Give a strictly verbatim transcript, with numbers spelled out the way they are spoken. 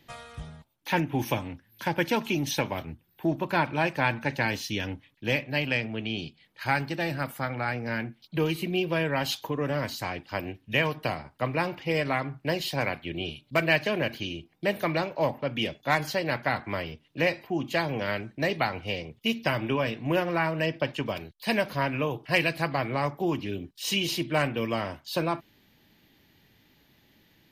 ท่านผู้ฟังข้าพเจ้ากิ่งสวรรค์ผู้ประกาศรายการกระจายเสียงและในแรงมื้อนี้ท่านจะได้รับฟังรายงานโดยที่มีไวรัสโคโรนาสายพันธุ์เดลต้ากำลังแพร่ลามในสหรัฐอยู่นี่บรรดาเจ้าหน้าที่แม้นกำลังออกระเบียบการใส่หน้ากากใหม่และผู้จ้างงานในบางแห่งติดตามด้วยเมืองลาวในปัจจุบันธนาคารโลกให้รัฐบาลลาวกู้ยืมสี่สิบล้านดอลลาร์สำหรับ